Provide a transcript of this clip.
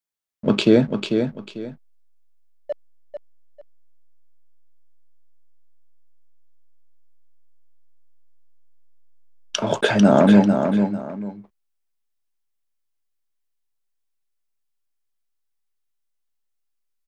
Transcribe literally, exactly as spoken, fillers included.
Okay, okay, okay. Auch keine Ahnung, keine Ahnung, keine Ahnung.